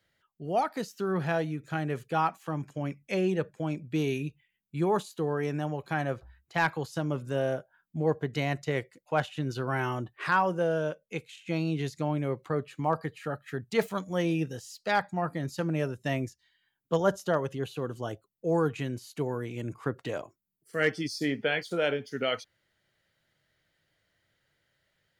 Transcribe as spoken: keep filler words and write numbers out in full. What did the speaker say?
Walk us through how you kind of got from point A to point B, your story, and then we'll kind of tackle some of the more pedantic questions around how the exchange is going to approach market structure differently, the SPAC market, and so many other things. But let's start with your sort of like origin story in crypto. Frankie C., thanks for that introduction.